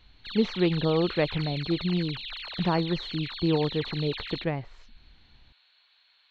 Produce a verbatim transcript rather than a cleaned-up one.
Miss Ringgold recommended me, and I received the order to make the dress.